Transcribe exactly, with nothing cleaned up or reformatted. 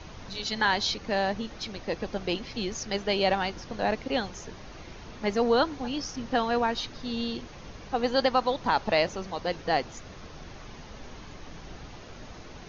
de ginástica rítmica, que eu também fiz, mas daí era mais quando eu era criança. Mas eu amo isso, então eu acho que talvez eu deva voltar para essas modalidades.